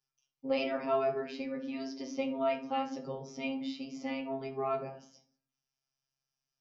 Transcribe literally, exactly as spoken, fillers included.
Later, however, she refused to sing light classical, saying she sang only ragas.